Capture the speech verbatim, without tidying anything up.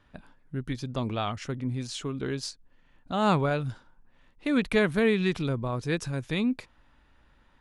repeated Danglars, shrugging his shoulders. "Ah, well, he would care very little about it, I think."